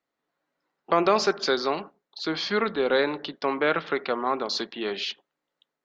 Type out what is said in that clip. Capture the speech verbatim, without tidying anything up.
Pendant cette saison, ce furent des reines qui tombèrent fréquemment dans ce piège.